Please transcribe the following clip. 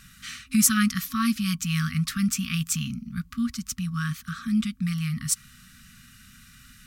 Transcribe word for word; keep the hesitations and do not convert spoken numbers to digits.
who signed a five-year deal in twenty eighteen, reported to be worth one hundred million dollars.